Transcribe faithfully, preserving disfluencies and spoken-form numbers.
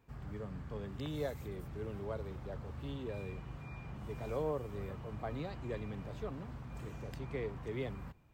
Estuvieron todo el día, que tuvieron un lugar de, de acogida, de, de calor, de compañía y de alimentación, ¿no? Este, así que, que bien.